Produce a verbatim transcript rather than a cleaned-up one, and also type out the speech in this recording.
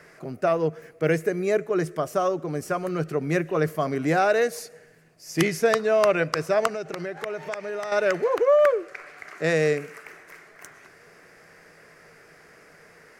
contado, pero este miércoles pasado comenzamos nuestros miércoles familiares. Sí, señor, empezamos nuestros miércoles familiares. ¡Woohoo! Eh,